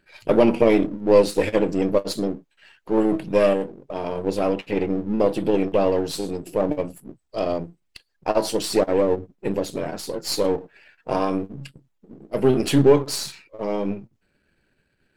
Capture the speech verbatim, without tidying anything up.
at one point was the head of the investment group that uh, was allocating multi-billion dollars in the form of um, outsourced C I O investment assets. So um, I've written two books. Um,